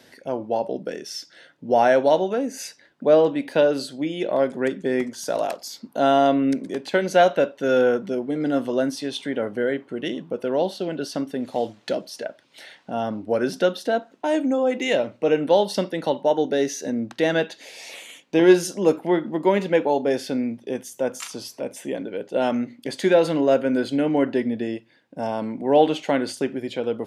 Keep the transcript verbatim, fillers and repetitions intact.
a wobble base. Why a wobble base? Well, because we are great big sellouts. Um, it turns out that the, the women of Valencia Street are very pretty, but they're also into something called dubstep. Um, what is dubstep? I have no idea, but it involves something called wobble bass, and damn it, there is, look, we're, we're going to make wobble bass, and it's, that's just, that's the end of it. Um, it's two thousand eleven, there's no more dignity. Um, we're all just trying to sleep with each other before